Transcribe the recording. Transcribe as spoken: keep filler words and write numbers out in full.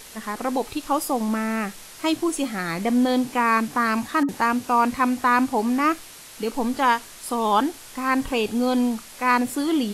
นะคะระบบที่เขาส่งมาให้ผู้เสียหายดำเนินการตามขั้นตามตอนทำตามผมนะเดี๋ยวผมจะสอนการเทรดเงินการซื้อเหรี